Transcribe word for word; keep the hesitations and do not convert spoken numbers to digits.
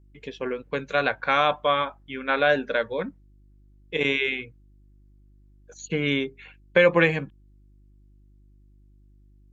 y que solo encuentra la capa y un ala del dragón. Eh, sí, pero por ejemplo,